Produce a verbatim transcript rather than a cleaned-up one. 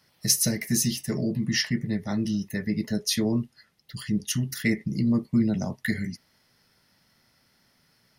Es zeigte sich der oben beschriebene Wandel der Vegetation durch Hinzutreten immergrüner Laubgehölze.